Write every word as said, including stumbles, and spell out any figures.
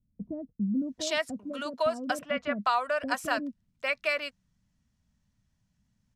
तशेंच ग्लुकोज असले जे पावडर आसात ते कॅरी